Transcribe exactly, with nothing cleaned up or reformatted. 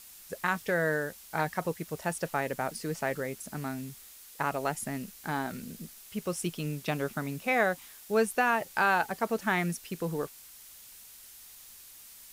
after a couple people testified about suicide rates among adolescent um, people seeking gender-affirming care, was that uh, a couple times people who were